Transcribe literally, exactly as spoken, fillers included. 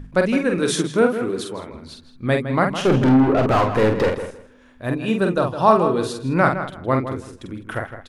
But even the superfluous ones make much ado about their death, and even the hollowest nut wanteth to be cracked.